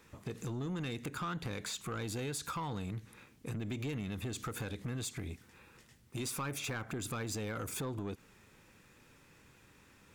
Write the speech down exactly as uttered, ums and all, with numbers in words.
that illuminate the context for Isaiah's calling and the beginning of his prophetic ministry. These five chapters of Isaiah are filled with